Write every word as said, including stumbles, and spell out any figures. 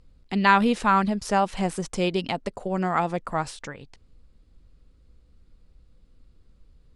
and now he found himself hesitating at the corner of a cross street.